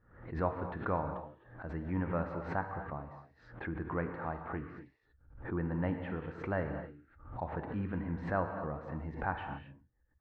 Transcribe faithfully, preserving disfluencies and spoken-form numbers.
is offered to God as a universal sacrifice through the great high priest, who in the nature of a slave offered even himself for us in his passion,